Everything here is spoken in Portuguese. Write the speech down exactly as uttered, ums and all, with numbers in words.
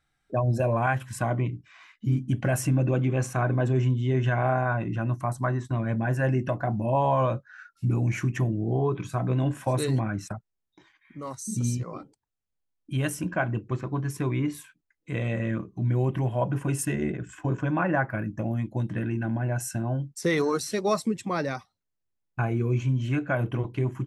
dar uns elásticos, sabe? E ir para cima do adversário, mas hoje em dia já, já não faço mais isso, não. É mais ali tocar bola, dou um chute ou um outro, sabe? Eu não forço Sei. mais, sabe? Nossa E, Senhora. e assim, cara, depois que aconteceu isso, é, o meu outro hobby foi ser, foi, foi malhar, cara. Então eu encontrei ali na malhação. Sei, hoje você gosta muito de malhar. Aí hoje em dia, cara, eu troquei o